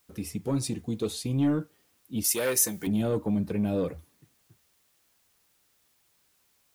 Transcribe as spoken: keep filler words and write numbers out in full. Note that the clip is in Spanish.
Participó en circuitos senior y se ha desempeñado como entrenador.